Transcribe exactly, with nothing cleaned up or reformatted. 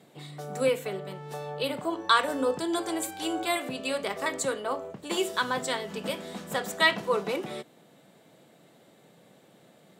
ধুয়ে ফেলবেন। এরকম আরও নতুন নতুন স্কিন কেয়ার ভিডিও দেখার জন্য প্লিজ আমার চ্যানেলটিকে সাবস্ক্রাইব করবেন।